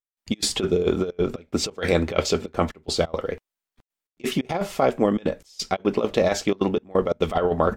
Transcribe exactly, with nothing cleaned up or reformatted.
used to the, the like the silver handcuffs of the comfortable salary. If you have five more minutes, I would love to ask you a little bit more about the viral marketing